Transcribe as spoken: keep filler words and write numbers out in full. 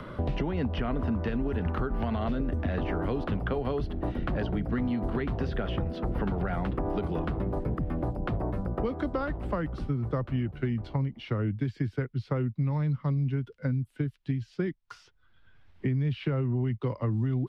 Join Jonathan Denwood and Kurt Von Ahnen as your host and co-host as we bring you great discussions from around the globe. Welcome back, folks, to the W P Tonic Show. This is episode nine hundred fifty-six. In this show, we've got a real